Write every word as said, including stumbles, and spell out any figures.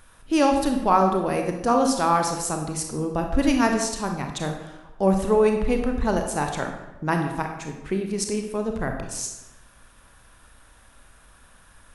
He often whiled away the dullest hours of Sunday school by putting out his tongue at her or throwing paper pellets at her, manufactured previously for the purpose.